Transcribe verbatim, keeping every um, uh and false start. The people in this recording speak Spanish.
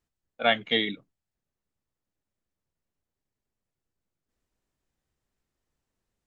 Tranquilo.